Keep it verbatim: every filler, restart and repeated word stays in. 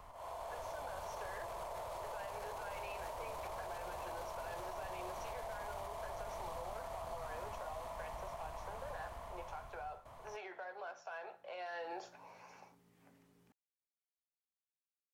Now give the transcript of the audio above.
this semester is I'm designing, I think I might have mentioned this, but I'm designing The Secret Garden of Little Princess and Little Lord Fauntleroy, Luttrell, Frances Hodgson Burnett, and you talked about The Secret Garden last time, and